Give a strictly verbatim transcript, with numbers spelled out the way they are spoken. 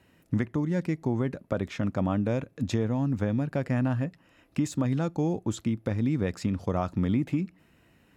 Victoria के Covid परीक्षण commander Jeron Weimar का कहना है कि इस महिला को उसकी पहली वैक्सीन खुराक मिली थी